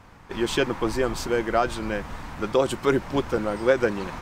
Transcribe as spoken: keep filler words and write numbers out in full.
Još jednom pozivam sve građane da dođu prvi puta na gledanje